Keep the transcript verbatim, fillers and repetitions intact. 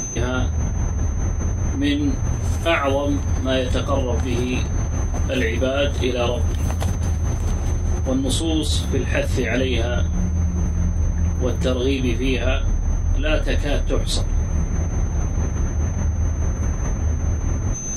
من أعظم ما يتقرب به العباد إلى ربه، والنصوص في الحث عليها والترغيب فيها لا تكاد تحصى.